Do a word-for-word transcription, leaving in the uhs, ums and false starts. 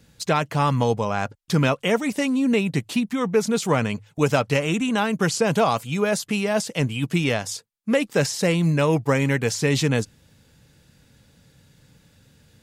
dot com mobile app to mail everything you need to keep your business running with up to eighty-nine percent off U S P S and U P S. Make the same no-brainer decision as